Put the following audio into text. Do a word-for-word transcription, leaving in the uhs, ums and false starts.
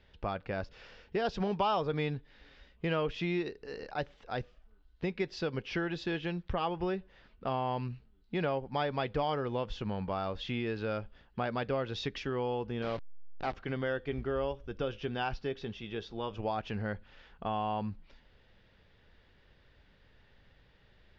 podcast. Yeah, Simone Biles. I mean, you know, she. I I think it's a mature decision, probably. Um, you know, my, my daughter loves Simone Biles. She is a my my daughter's a six year old. You know, African American girl that does gymnastics, and she just loves watching her. Um,